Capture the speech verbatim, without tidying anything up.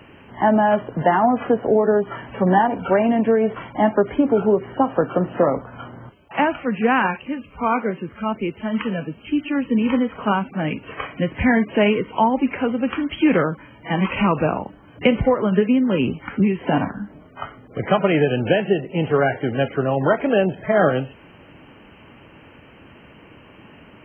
M S, balance disorders, traumatic brain injuries, and for people who have suffered from stroke. As for Jack, his progress has caught the attention of his teachers and even his classmates. And his parents say it's all because of a computer and a cowbell. In Portland, Vivian Lee, News Center. The company that invented interactive metronome recommends parents